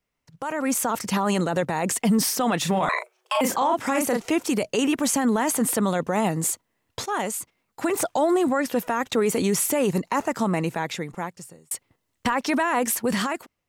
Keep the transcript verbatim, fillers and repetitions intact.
buttery soft Italian leather bags, and so much more. Is all priced at fifty to eighty percent less than similar brands. Plus, Quince only works with factories that use safe and ethical manufacturing practices. Pack your bags with high